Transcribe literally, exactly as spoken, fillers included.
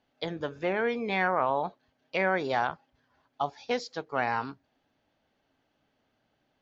in the very narrow area of histogram